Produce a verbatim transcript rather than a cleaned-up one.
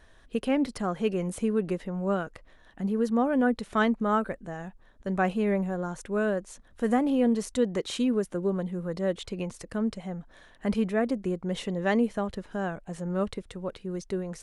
He came to tell Higgins he would give him work, and he was more annoyed to find Margaret there than by hearing her last words, for then he understood that she was the woman who had urged Higgins to come to him, and he dreaded the admission of any thought of her as a motive to what he was doing